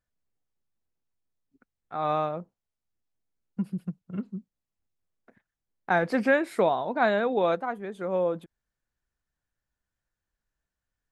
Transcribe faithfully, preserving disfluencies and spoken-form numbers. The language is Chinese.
啊，哎，这真爽！我感觉我大学时候就